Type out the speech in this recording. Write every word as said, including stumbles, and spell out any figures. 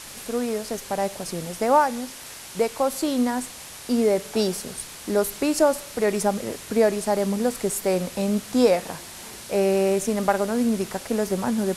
construidos es para adecuaciones de baños, de cocinas y de pisos. Los pisos prioriza, priorizaremos los que estén en tierra, eh, sin embargo no significa que los demás no se